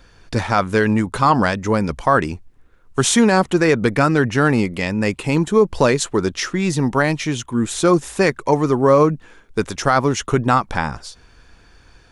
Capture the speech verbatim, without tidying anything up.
to have their new comrade join the party, for soon after they had begun their journey again, they came to a place where the trees and branches grew so thick over the road that the travelers could not pass.